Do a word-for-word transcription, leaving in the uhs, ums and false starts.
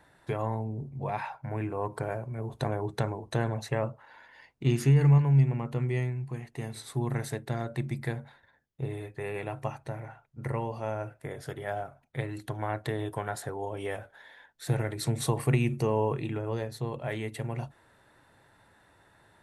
Son, guau, muy loca, me gusta, me gusta, me gusta demasiado. Y sí, hermano, mi mamá también pues tiene su receta típica eh, de la pasta roja, que sería el tomate con la cebolla. Se realiza un sofrito y luego de eso ahí echamos las